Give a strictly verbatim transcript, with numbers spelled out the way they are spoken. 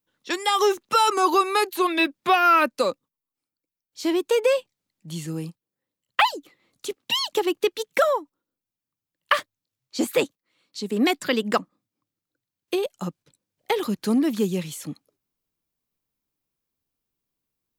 Je n'arrive pas à me remettre sur mes pattes. Je vais t'aider, dit Zoé. Aïe, tu piques avec tes piquants. Ah, je sais, je vais mettre les gants. Et hop, elle retourne le vieil hérisson.